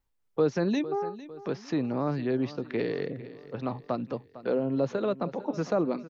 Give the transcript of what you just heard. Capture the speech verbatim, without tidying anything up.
Pues en Lima, pues sí, ¿no? Yo he visto que, pues no, tanto, pero en la selva tampoco se salvan.